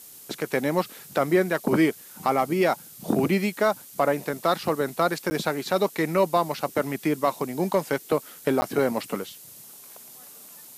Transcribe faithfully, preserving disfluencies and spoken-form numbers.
que tenemos también de acudir a la vía jurídica para intentar solventar este desaguisado que no vamos a permitir bajo ningún concepto en la ciudad de Móstoles.